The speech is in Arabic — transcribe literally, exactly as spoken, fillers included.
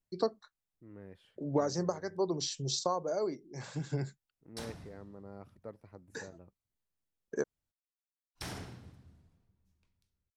بسيطك. ماشي وعايزين بقى حاجات يلا. برضه مش مش صعبة قوي. ماشي يا عم، انا اخترت حد سهل أهو.